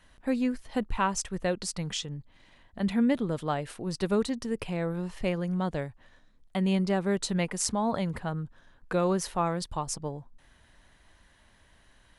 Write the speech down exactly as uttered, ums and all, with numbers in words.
Her youth had passed without distinction, and her middle of life was devoted to the care of a failing mother, and the endeavour to make a small income go as far as possible.